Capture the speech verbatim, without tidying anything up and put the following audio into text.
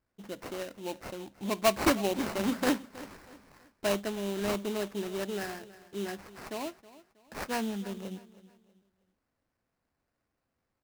вообще в общем, вообще в общем. Поэтому на этой ноте, наверное, у нас все. С вами были